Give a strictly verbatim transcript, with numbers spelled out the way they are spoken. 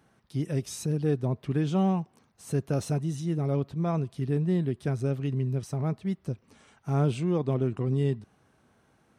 qui excellait dans tous les genres. C'est à Saint-Dizier, dans la Haute-Marne, qu'il est né le quinze avril mille neuf cent vingt-huit, un jour dans le grenier